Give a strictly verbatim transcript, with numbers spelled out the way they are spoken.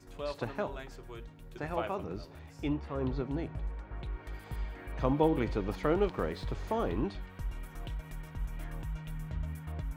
to help, to help others in times of need. Come boldly to the throne of grace to find